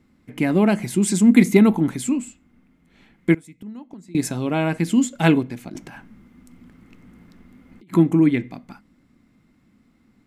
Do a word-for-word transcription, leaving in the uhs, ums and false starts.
que adora a Jesús es un cristiano con Jesús. Pero si tú no consigues adorar a Jesús, algo te falta. Y concluye el Papa.